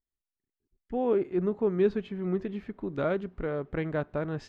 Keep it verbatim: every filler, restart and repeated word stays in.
Pô, e no começo eu tive muita dificuldade pra, pra engatar na